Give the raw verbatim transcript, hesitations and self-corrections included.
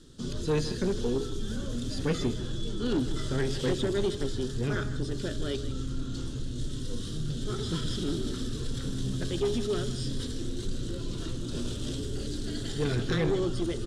So this is kind of cold. Spicy. Mmm. Sorry, spicy. It's already spicy. Yeah. Because I put like... But they gave you gloves. Yeah, I, I will do it